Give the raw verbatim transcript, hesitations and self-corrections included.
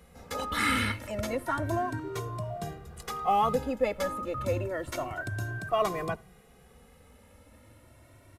In this envelope, all the key papers to get Katie her star. Follow me. I'm about